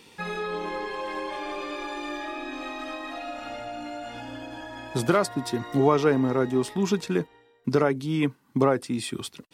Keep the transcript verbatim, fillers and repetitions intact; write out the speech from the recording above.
Здравствуйте, уважаемые радиослушатели, дорогие братья и сестры.